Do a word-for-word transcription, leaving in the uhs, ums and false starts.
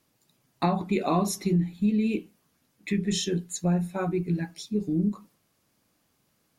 Auch die Austin-Healey-typische zweifarbige Lackierung